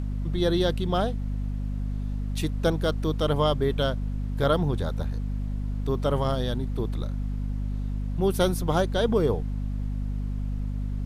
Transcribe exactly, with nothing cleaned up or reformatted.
पियरिया की माए। चित्तन का तोतरवा बेटा गरम हो जाता है। तोतरवा यानी तोतला। मुँह संस भाई कै बोयो।